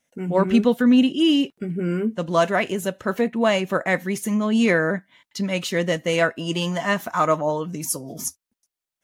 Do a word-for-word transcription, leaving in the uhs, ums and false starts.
mm-hmm. more people for me to eat. Mm-hmm. The blood right is a perfect way for every single year to make sure that they are eating the F out of all of these souls.